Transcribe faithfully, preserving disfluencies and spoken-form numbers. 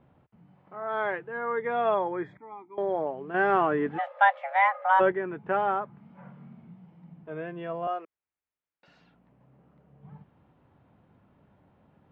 Alright, there we go. We struck oil. Now you just plug in the top, and then you'll un